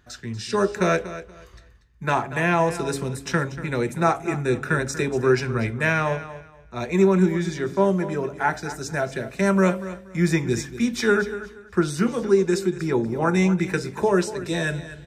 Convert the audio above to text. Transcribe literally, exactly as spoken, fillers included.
screen shortcut, not now. So this one's turned, you know, it's not in the current stable version right now. Uh, anyone who uses your phone may be able to access the Snapchat camera using this feature. Presumably this would be a warning because, of course, again,